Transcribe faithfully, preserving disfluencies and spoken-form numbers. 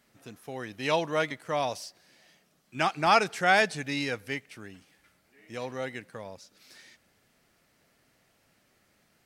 For you. The old rugged cross, not not a tragedy, a victory. The old rugged cross.